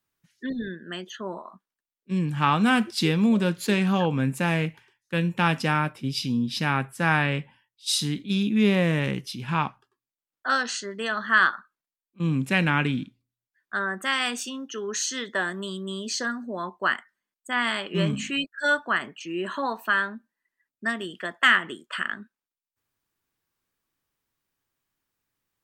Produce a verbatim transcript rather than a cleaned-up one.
嗯，没错。嗯，好，那节目的最后，我们再跟大家提醒一下，在十一月几号？二十六号。嗯，在哪里？呃，在新竹市的妮妮生活馆，在园区科管局后方、嗯、那里一个大礼堂。